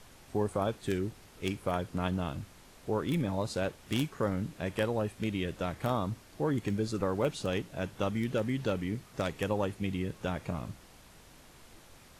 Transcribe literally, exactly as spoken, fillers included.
four five two, eight five nine nine, or email us at b crone at get a life media dot com, or you can visit our website at w w w dot get a life media dot com.